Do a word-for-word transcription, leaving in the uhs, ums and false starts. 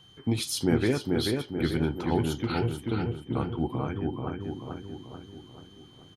nichts mehr wert mehr wert mehr gewinnen Tauschgeschäfte, Naturalien.